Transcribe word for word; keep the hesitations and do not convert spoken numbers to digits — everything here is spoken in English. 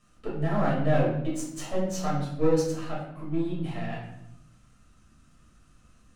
But now I know it's ten times worse to have green hair.